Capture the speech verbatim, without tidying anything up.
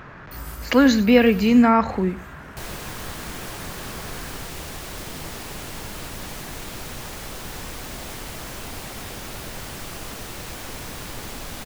Слышь, Сбер, иди нахуй.